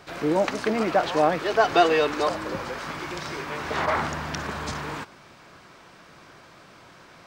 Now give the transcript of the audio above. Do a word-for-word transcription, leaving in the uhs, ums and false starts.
We won't listen in it, that's why. Get that belly on, not.